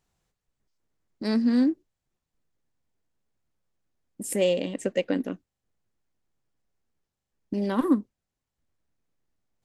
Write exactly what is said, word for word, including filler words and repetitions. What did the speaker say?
Ujú. Sí, eso te cuento. No.